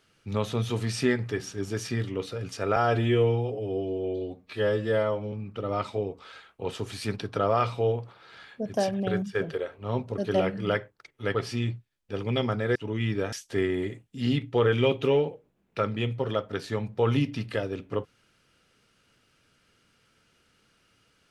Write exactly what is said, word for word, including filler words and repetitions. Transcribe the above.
no son suficientes, es decir, los, el salario o que haya un trabajo o suficiente trabajo, etcétera, Totalmente, etcétera, ¿no? Porque la, totalmente. la, la pues sí, de alguna manera destruida, este, y por el otro, también por la presión política del propio